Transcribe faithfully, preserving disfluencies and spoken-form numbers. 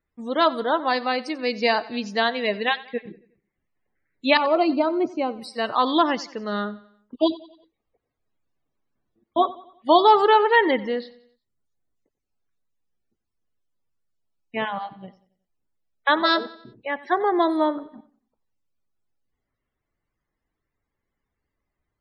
Vura vura vayvaycı ve vicdani ve viran köylü. Ya orayı yanlış yazmışlar Allah aşkına. Vol Vola vura vura nedir? Ya abi. Tamam. Ya tamam Allah'ım.